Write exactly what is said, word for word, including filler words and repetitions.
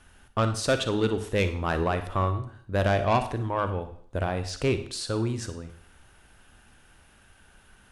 On such a little thing my life hung, that I often marvel that I escaped so easily.